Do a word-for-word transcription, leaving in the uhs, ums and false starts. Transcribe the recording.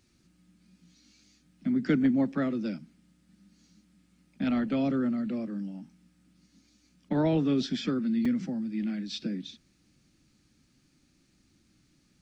And we couldn't be more proud of them. And our daughter and our daughter-in-law. Or all of those who serve in the uniform of the United States.